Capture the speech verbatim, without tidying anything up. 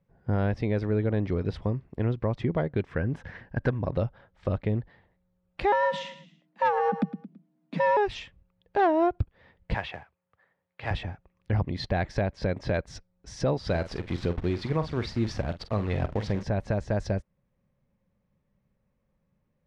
Uh, I think you guys are really going to enjoy this one. And it was brought to you by our good friends at the motherfucking Cash App. Cash App. Cash App. Cash App. They're helping you stack sats, send sats, sell sats if you so please. You can also receive sats on the app. We're saying sats, sats, sats, sats.